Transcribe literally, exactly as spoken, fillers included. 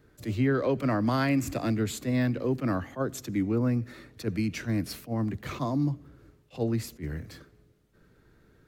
to hear, open our minds to understand, open our hearts to be willing to be transformed. Come, Holy Spirit.